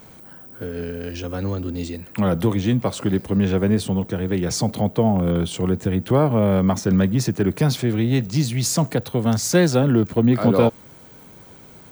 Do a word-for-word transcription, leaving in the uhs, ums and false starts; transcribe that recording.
Euh, javano-indonésienne. Voilà, d'origine, parce que les premiers Javanais sont donc arrivés il y a cent trente ans euh, sur le territoire. Euh, Marcel Magui, c'était le quinze février mille huit cent quatre-vingt-seize, hein, le premier compte.